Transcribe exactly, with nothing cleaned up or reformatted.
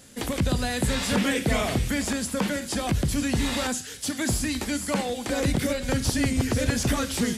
From the lands of Jamaica, visits the venture to the U S to receive the gold that he couldn't achieve in his country.